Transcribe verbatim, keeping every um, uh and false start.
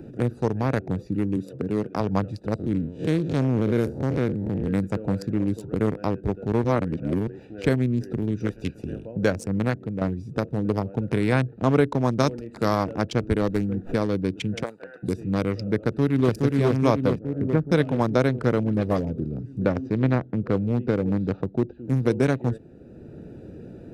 reformarea Consiliului Superior al Magistraturii și, în vedere contra inconveniența Consiliului Superior al Procurorului și a Ministrului Justiției. De asemenea, când am vizitat Moldova acum trei ani, am recomandat ca acea perioadă inițială de cinci ani pentru desemnarea judecătorilor să fie anulată. Această recomandare încă rămâne valabilă. De asemenea, încă multe rămân de făcut în vederea